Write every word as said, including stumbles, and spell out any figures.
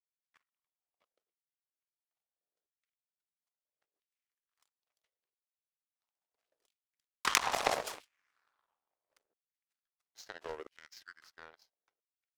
Just gonna go over the fence through these guys.